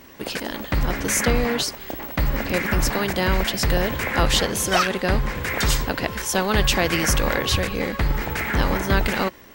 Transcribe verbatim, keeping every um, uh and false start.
We can. Up the stairs. Okay, everything's going down, which is good. Oh shit, this is the wrong way to go. Okay, so I want to try these doors right here. That one's not gonna open.